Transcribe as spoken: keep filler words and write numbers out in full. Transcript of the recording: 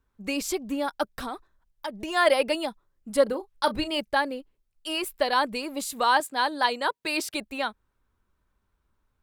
ਦਰਸ਼ਕ ਦੀਆਂ ਅੱਖਾਂ ਅੱਡੀਆਂ ਰਹਿ ਗਈਆਂ ਜਦੋਂ ਅਭਿਨੇਤਾ ਨੇ ਇਸ ਤਰ੍ਹਾਂ ਦੇ ਵਿਸ਼ਵਾਸ ਨਾਲ ਲਾਈਨਾਂ ਪੇਸ਼ ਕੀਤੀਆਂ।